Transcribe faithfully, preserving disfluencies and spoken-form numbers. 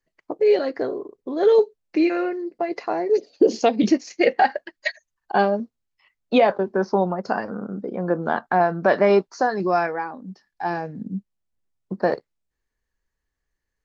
probably like a little beyond my time. Sorry to say that. Um, yeah, but before my time, I'm a bit younger than that. Um, but they certainly were around. Um, but